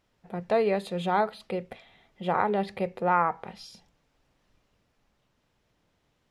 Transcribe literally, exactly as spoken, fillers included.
Pa to jos užaugs kaip žalios kaip lapas.